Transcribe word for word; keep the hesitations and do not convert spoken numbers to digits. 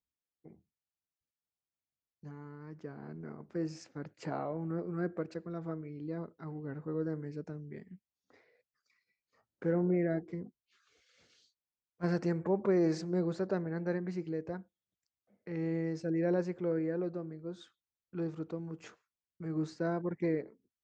Ah, ya, no, pues parchado, uno, uno se parcha con la familia a jugar juegos de mesa también. Pero mira que pasatiempo, pues me gusta también andar en bicicleta, eh, salir a la ciclovía los domingos, lo disfruto mucho. Me gusta porque